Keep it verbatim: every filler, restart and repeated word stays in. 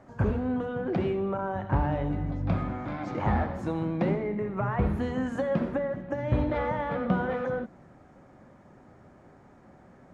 Couldn't believe my eyes. She had so many devices.